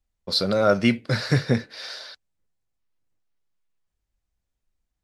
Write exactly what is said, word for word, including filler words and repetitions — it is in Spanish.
O sea, nada deep.